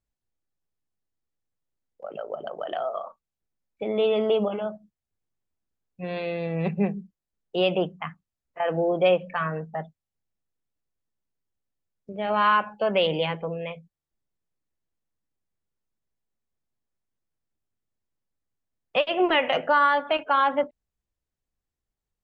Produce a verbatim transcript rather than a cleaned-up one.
बोलो बोलो बोलो, जल्दी जल्दी बोलो। हम्म ये ठीक था, तरबूज है इसका आंसर। जवाब तो दे लिया तुमने। एक मिनट, कहाँ से कहाँ से